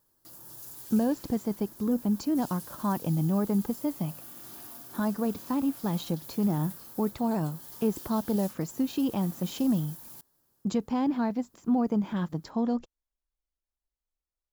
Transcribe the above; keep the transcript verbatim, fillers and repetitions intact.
Most Pacific bluefin tuna are caught in the northern Pacific. High-grade fatty flesh of tuna, or toro, is popular for sushi and sashimi. Japan harvests more than half the total